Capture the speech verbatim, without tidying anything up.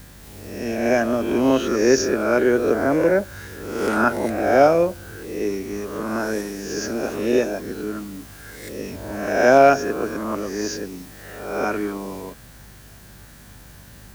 Eh, nos tuvimos ese en el barrio de Alhambra, el más complicado, eh, que fueron más de sesenta familias las que estuvieron eh, congregadas. Después tenemos lo que es el barrio